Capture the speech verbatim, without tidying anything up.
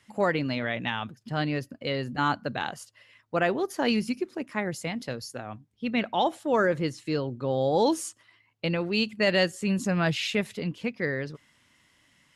accordingly right now. I'm telling you, it is not the best. What I will tell you is you could play Cairo Santos, though. He made all four of his field goals in a week that has seen some uh, shift in kickers.